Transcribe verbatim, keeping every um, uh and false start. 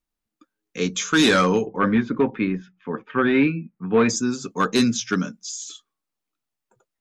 A trio or musical piece for three voices or instruments.